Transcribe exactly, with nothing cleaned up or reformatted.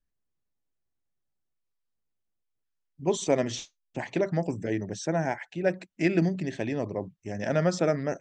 بُص، أنا مش هاحكي لك موقف بعينه، بس أنا هاحكي لك إيه اللي ممكن يخلّيني أضربه. يعني أنا مثلًا م